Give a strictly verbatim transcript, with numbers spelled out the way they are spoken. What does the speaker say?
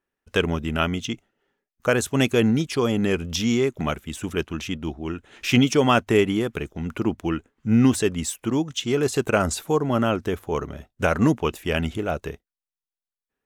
termodinamicii, care spune că nicio energie, cum ar fi sufletul și duhul, și nicio materie, precum trupul, nu se distrug, ci ele se transformă în alte forme, dar nu pot fi anihilate.